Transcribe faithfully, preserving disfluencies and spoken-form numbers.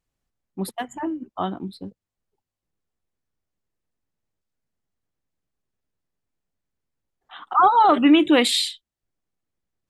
مسلسل؟ اه لا مسلسل. اه بميت وش.